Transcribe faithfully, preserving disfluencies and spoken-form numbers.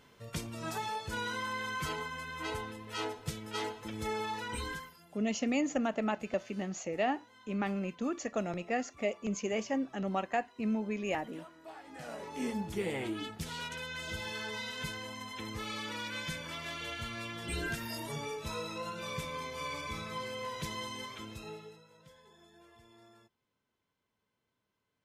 Coneixements de matemàtica financera i magnituds econòmiques que incideixen en el mercat immobiliari.